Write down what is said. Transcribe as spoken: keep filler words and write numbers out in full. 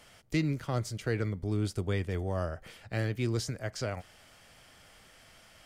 didn't concentrate on the blues the way they were. And if you listen to Exile